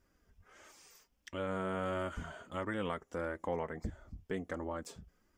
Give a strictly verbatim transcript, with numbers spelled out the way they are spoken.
Uh, I really like the coloring, pink and white.